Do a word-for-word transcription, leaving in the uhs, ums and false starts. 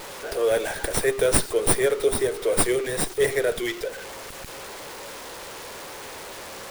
Todas las casetas, conciertos y actuaciones es gratuita.